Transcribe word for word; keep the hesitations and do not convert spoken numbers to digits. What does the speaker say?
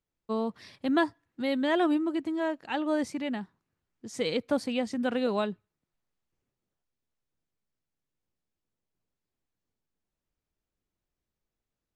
Es más, me, me da lo mismo que tenga algo de sirena. Se- esto seguía siendo rico igual.